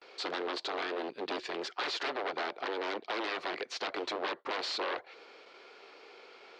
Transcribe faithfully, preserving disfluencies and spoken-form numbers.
someone wants to learn and, and do things. I struggle with that. I mean, I, I know if I get stuck into WordPress or